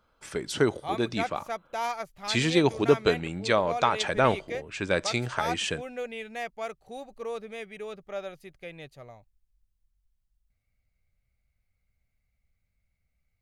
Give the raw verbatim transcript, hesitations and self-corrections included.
翡翠湖的地方。其实这个湖的本名叫大柴旦湖，是在青海省。